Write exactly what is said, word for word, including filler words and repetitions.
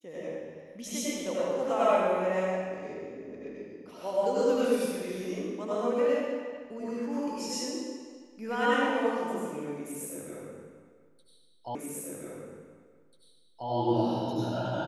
bir şekilde o kadar böyle e, kavgalı dövüşlü bir film bana böyle uyku için güvenli ortam hazırlıyor gibi hissediyorum. Allah Allah.